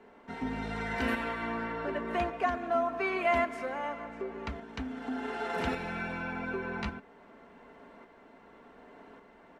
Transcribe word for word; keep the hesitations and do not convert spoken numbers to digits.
But I think I know the answer.